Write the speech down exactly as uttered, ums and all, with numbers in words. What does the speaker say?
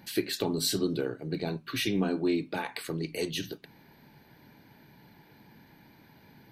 fixed on the cylinder and began pushing my way back from the edge of the